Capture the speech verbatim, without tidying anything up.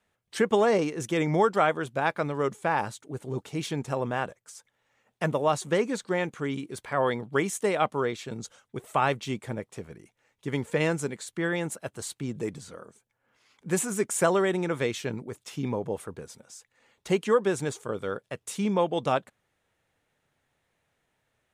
triple A is getting more drivers back on the road fast with location telematics. And the Las Vegas Grand Prix is powering race day operations with five G connectivity, giving fans an experience at the speed they deserve. This is accelerating innovation with T-Mobile for Business. Take your business further at T Mobile dot com.